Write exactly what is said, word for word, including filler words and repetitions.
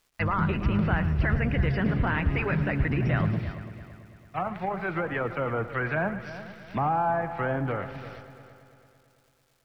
eighteen plus. Terms and conditions apply. See website for details. Armed Forces Radio Service presents My Friend Earth.